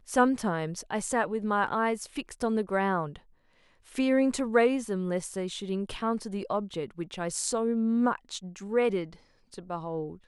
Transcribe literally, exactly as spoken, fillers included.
Sometimes I sat with my eyes fixed on the ground, fearing to raise them lest they should encounter the object which I so much dreaded to behold.